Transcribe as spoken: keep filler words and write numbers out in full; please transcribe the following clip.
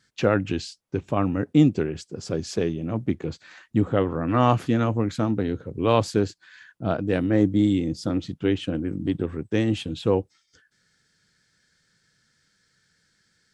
charges the farmer interest, as I say, you know, because you have runoff, you know, for example, you have losses. Uh, there may be in some situation a little bit of retention. So